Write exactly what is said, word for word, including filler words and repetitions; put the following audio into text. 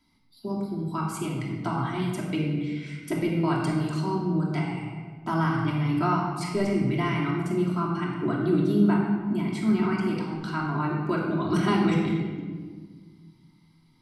ควบคุมความเสี่ยงถึงต่อให้จะเป็นจะเป็นบอร์ดจะมีข้อมูลแต่ตลาดยังไงก็เชื่อถือไม่ได้เนาะมันจะมีความผันผวนอยู่ยิ่งแบบเนี่ยช่วงนี้ออยเทรดทองคำอะออยปวดหัวมากเลย